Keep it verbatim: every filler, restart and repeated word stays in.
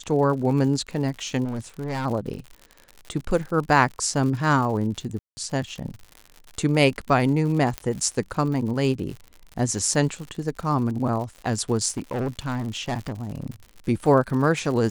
restore woman's connection with reality, to put her back somehow into the procession, to make by new methods the coming lady as essential to the Commonwealth as was the old-time chatelaine. Before commercialism